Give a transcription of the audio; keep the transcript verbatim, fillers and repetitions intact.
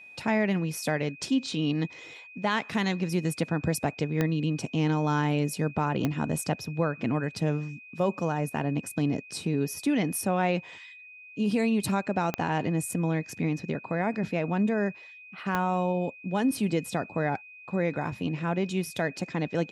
tired and we started teaching, that kind of gives you this different perspective. You're needing to analyze your body and how the steps work in order to vocalize that and explain it to students. So I, hearing you talk about that in a similar experience with your choreography, I wonder how, once you did start choreo- choreographing, how did you start to kind of like,